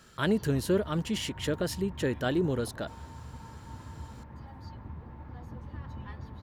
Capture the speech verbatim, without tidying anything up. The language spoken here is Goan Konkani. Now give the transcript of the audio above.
आनी थंयसर आमची शिक्षक आसली चैताली मोरजकार.